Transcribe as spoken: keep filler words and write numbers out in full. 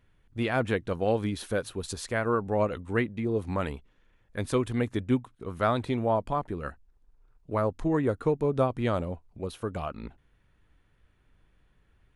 The object of all these fetes was to scatter abroad a great deal of money, and so to make the Duke of Valentinois popular, while poor Jacopo da Piano was forgotten.